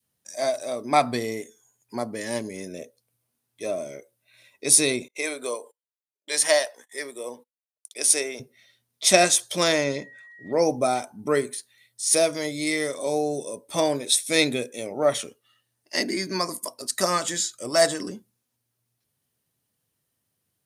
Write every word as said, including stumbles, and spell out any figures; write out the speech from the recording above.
Uh, uh, my bad. My bad. I mean that. Yeah. It's a here we go. This happened. Here we go. It's a chess playing robot breaks seven year old opponent's finger in Russia. Ain't these motherfuckers conscious, allegedly?